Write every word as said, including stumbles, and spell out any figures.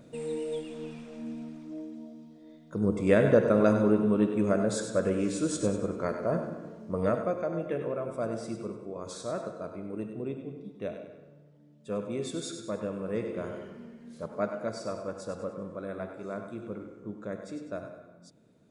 Kemudian datanglah murid-murid Yohanes kepada Yesus dan berkata, "Mengapa kami dan orang Farisi berpuasa tetapi murid-muridmu tidak?" Jawab Yesus kepada mereka, "Dapatkah sahabat-sahabat mempelai laki-laki berduka cita